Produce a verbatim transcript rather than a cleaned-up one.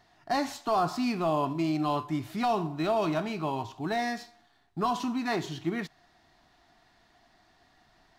Esto ha sido mi notición de hoy, amigos culés. No os olvidéis suscribirse.